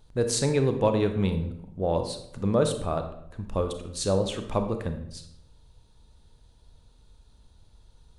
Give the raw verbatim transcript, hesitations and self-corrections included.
That singular body of men was, for the most part, composed of zealous republicans.